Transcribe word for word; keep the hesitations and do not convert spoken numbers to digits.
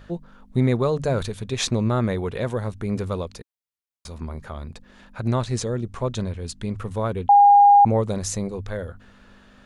We may well doubt if additional mammae would ever have been developed of mankind, had not his early progenitors been provided more than a single pair.